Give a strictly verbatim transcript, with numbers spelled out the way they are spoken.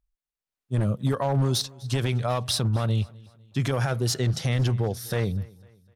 You know, you're almost giving up some money to go have this intangible thing